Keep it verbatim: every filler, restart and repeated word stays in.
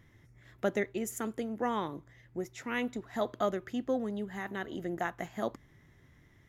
But there is something wrong with trying to help other people when you have not even got the help